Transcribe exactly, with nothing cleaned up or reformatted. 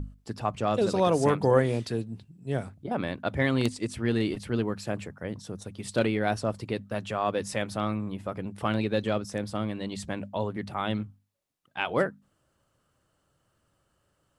to top jobs. There's like a lot of work oriented. Yeah. Yeah, man. Apparently it's it's really it's really work centric, right? So it's like you study your ass off to get that job at Samsung, you fucking finally get that job at Samsung, and then you spend all of your time at work.